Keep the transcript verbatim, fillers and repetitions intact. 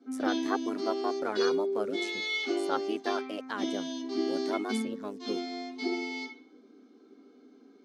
ଶ୍ରଦ୍ଧାପୂର୍ବକ ପ୍ରଣାମ କରୁଛି ଶହୀଦ ଏ ଆଜମ ଉଧମ ସିଂହଙ୍କୁ।